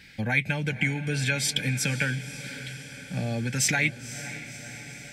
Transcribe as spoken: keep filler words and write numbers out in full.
Right now the tube is just inserted uh, with a slide